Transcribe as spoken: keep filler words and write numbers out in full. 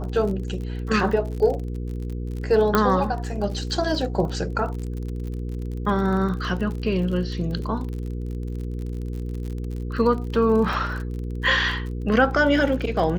좀 이렇게 가볍고 그런 소설 어. 같은 거 추천해줄 거 없을까? 아, 가볍게 읽을 수 있는 거? 그것도 무라카미 하루키가 엄청